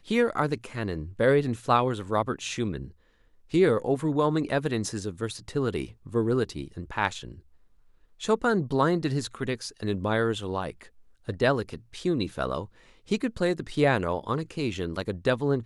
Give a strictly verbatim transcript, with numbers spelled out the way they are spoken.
Here are the canon, buried in flowers of Robert Schumann. Here, overwhelming evidences of versatility, virility, and passion. Chopin blinded his critics and admirers alike. A delicate, puny fellow, he could play the piano on occasion like a devil in